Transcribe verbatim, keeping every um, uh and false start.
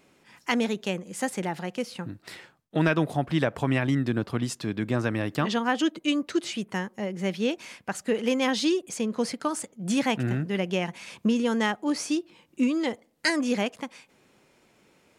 américaine. Et ça, c'est la vraie question. Mmh. On a donc rempli la première ligne de notre liste de gains américains. J'en rajoute une tout de suite, hein, Xavier, parce que l'énergie, c'est une conséquence directe mmh. de la guerre. Mais il y en a aussi une indirecte.